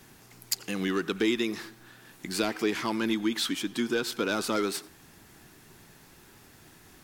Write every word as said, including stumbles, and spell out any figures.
And we were debating exactly how many weeks we should do this, but as I was